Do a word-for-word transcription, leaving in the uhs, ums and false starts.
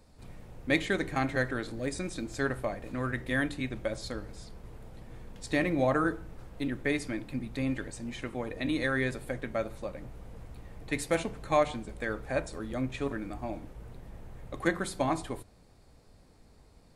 Make sure the contractor is licensed and certified in order to guarantee the best service. Standing water in your basement can be dangerous, and you should avoid any areas affected by the flooding. Take special precautions if there are pets or young children in the home. A quick response to a